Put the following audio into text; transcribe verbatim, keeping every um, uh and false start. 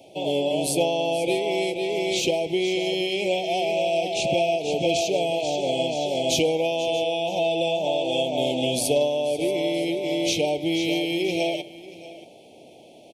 زاری شبیه اکبر بشم، چرا حالا نمیذاری شبیه